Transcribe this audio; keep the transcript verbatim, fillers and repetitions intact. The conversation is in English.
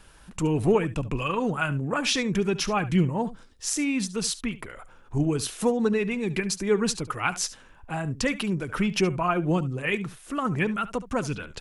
To avoid the blow, and rushing to the tribunal, seized the speaker, who was fulminating against the aristocrats, and taking the creature by one leg, flung him at the president.